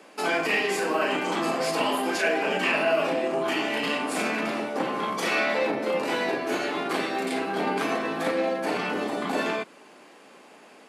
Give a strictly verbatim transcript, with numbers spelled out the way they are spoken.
Надейся, войду, что случайно я убийца.